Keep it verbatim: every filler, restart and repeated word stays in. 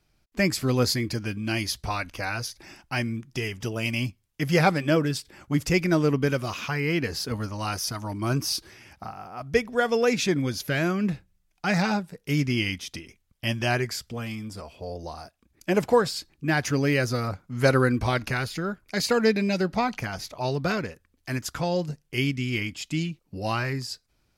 Thanks for listening to the Nice Podcast. I'm Dave Delaney. If you haven't noticed, we've taken a little bit of a hiatus over the last several months. Uh, a big revelation was found. I have A D H D, and that explains a whole lot. And of course, naturally, as a veteran podcaster, I started another podcast all about it, and it's called A D H D Wise